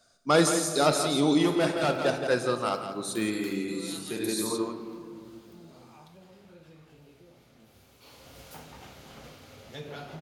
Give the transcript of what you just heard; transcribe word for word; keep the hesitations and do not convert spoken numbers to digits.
Mas, assim, e o mercado de artesanato, você se interessou?